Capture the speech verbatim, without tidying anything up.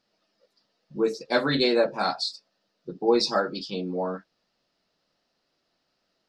With every day that passed, the boy's heart became more